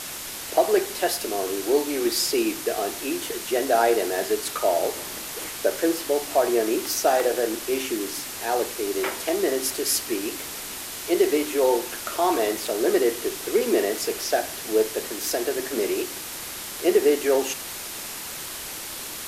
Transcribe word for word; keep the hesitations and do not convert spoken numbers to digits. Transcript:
Public testimony will be received on each agenda item as it's called. The principal party on each side of an issue is allocated ten minutes to speak. Individual comments are limited to three minutes except with the consent of the committee. Individuals